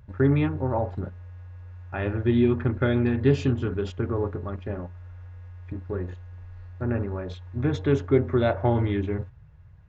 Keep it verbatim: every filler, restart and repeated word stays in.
Premium or Ultimate. I have a video comparing the additions of Vista. Go look at my channel, if you please. But anyways, Vista is good for that home user.